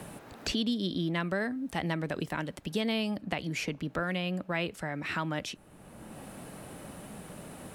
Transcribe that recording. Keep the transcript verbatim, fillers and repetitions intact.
T D E E number, that number that we found at the beginning, that you should be burning, right, from how much